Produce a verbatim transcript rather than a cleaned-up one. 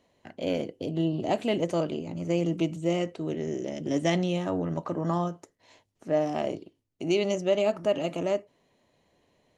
آه، الأكل الإيطالي يعني زي البيتزات واللازانيا والمكرونات. فدي بالنسبة لي أكتر أكلات